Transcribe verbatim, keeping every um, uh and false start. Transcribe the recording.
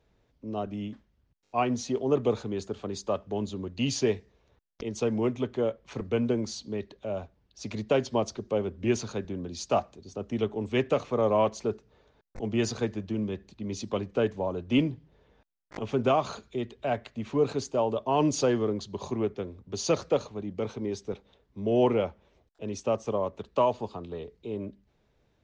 na die A N C onderburgemeester van die stad, Bonzo Modise, en sy moontlike verbindings met 'n uh, sekuriteitsmaatskappy wat besigheid doen met die stad. Dit is natuurlik onwettig vir 'n raadslid om besigheid te doen met die munisipaliteit waar hulle dien. En vandag het ek die voorgestelde aansuiweringsbegroting besigtig wat die burgemeester môre in die stadsraad ter tafel gaan lê. En